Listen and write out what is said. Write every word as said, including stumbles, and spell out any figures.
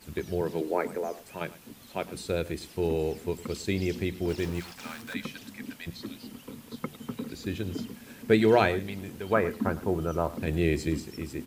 It's a bit more of a white glove type type of service for, for, for senior people within the organisation to give them instant decisions. But you're right. I mean, the way it's transformed in the last ten years is is it